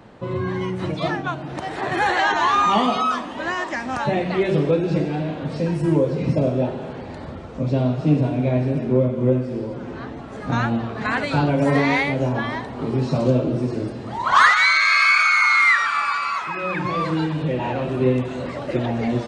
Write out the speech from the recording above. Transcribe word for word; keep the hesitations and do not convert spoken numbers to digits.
好，在第二首歌之前呢，先自我介绍一下。我想现场应该是很多人不认识我。啊？哪里？大家好，大家好，我是小乐吴志贤。今天很开心可以来到这边跟大家一起。